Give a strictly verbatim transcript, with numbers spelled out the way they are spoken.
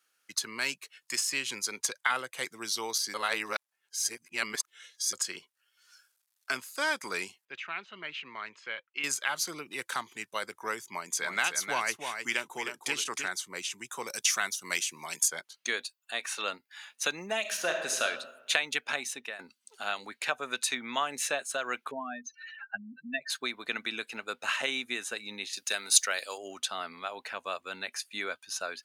to make decisions and to allocate the resources. And thirdly, the transformation mindset is absolutely accompanied by the growth mindset. And that's, and that's why, why we don't call we it don't digital call it transformation. We call it a transformation mindset. Good. Excellent. So next episode, change your pace again. Um, we cover the two mindsets that are required. And next week, we're going to be looking at the behaviors that you need to demonstrate at all time. And that will cover the next few episodes.